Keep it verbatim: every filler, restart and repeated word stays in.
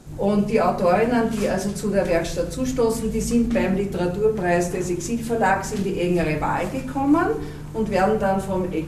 Und die Autorinnen, die also zu der Werkstatt zustoßen, die sind beim Literaturpreis des Exilverlags in die engere Wahl gekommen und werden dann vom